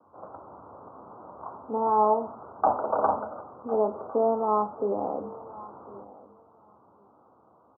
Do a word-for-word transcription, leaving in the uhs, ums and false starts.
Now, I'm going to trim off the edge.